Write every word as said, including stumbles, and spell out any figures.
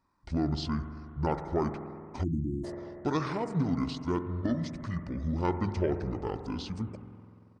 Diplomacy, not quite coming off. But I have noticed that most people who have been talking about this, even